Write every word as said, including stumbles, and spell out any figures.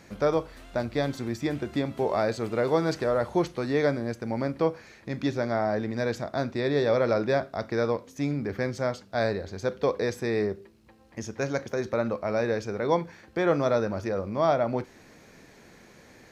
Tanquean suficiente tiempo a esos dragones que ahora justo llegan en este momento, empiezan a eliminar esa antiaérea y ahora la aldea ha quedado sin defensas aéreas, excepto ese, ese Tesla que está disparando al aire a ese dragón, pero no hará demasiado, no hará mucho.